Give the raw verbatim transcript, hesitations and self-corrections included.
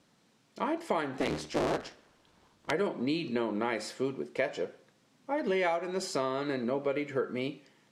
I'd find things, George. I don't need no nice food with ketchup. I'd lay out in the sun and nobody'd hurt me,